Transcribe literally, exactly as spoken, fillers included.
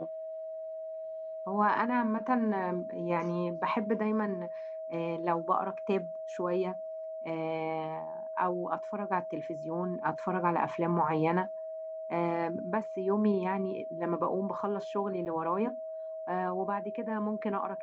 هو أنا عامةً يعني باحب دايمًا آآ لو باقرا كتاب شوية آآ أو أتفرّج على التلفزيون، أتفرّج على أفلام معيّنة. آآ بس يومي يعني لمّا باقوم باخلّص شغلي اللي ورايا، آآ وبعد كده ممكن أقرا